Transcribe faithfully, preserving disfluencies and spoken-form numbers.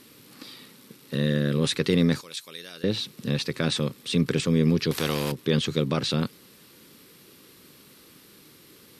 Eh, los que tienen mejores cualidades, en este caso sin presumir mucho, pero pienso que el Barça